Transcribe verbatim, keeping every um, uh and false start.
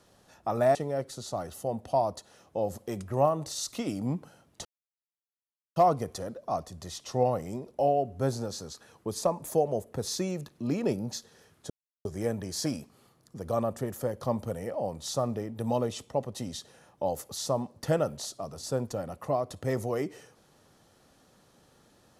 A latching exercise formed part of a grand scheme targeted at destroying all businesses with some form of perceived leanings to the N D C. The Ghana Trade Fair Company on Sunday demolished properties of some tenants at the center in Accra to pave way